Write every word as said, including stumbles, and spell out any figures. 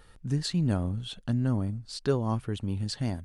This he knows, and knowing, still offers me his hand.